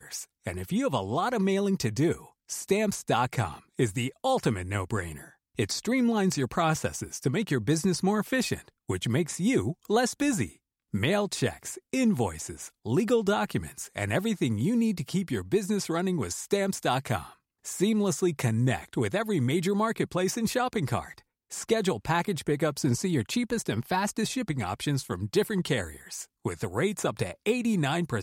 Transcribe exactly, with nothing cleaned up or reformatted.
And if you have a lot of mailing to do, Stamps dot com is the ultimate no-brainer. It streamlines your processes to make your business more efficient, which makes you less busy. Mail checks, invoices, legal documents, and everything you need to keep your business running with Stamps dot com. Seamlessly connect with every major marketplace and shopping cart. Schedule package pickups and see your cheapest and fastest shipping options from different carriers, with rates up to eighty-nine percent